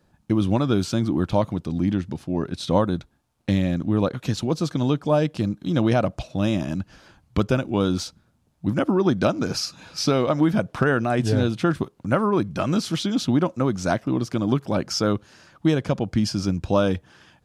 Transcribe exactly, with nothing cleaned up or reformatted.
it was one of those things that we were talking with the leaders before it started. And we were like, okay, so what's this going to look like? And, you know, we had a plan, but then it was, we've never really done this. So, I mean, we've had prayer nights yeah. you know, as a church, but we've never really done this for students. So we don't know exactly what it's going to look like. So we had a couple pieces in play.